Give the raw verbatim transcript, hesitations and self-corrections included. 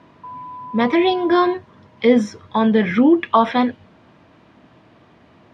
Metheringham is on the route of an